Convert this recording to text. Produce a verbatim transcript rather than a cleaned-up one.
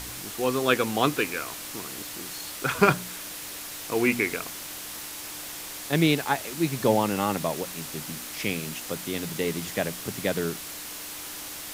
This wasn't like a month ago. This was a week ago. I mean, I, we could go on and on about what needs to be changed, but at the end of the day, they just got to put together